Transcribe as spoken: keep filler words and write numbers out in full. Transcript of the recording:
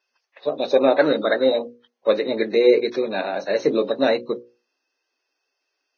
nasional kan, barangnya yang proyeknya gede gitu. Nah, saya sih belum pernah ikut.